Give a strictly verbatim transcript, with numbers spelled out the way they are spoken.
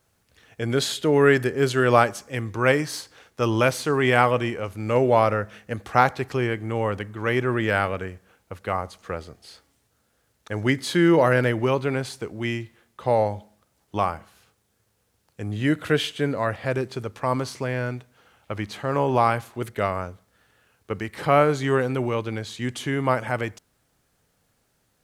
In this story, the Israelites embrace the lesser reality of no water and practically ignore the greater reality of God's presence. And we too are in a wilderness that we call life. And you, Christian, are headed to the promised land of eternal life with God. But because you are in the wilderness, you too might have a